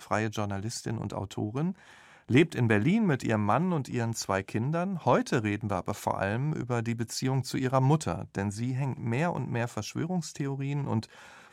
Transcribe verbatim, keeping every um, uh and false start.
freie Journalistin und Autorin, lebt in Berlin mit ihrem Mann und ihren zwei Kindern. Heute reden wir aber vor allem über die Beziehung zu ihrer Mutter, denn sie hängt mehr und mehr Verschwörungstheorien und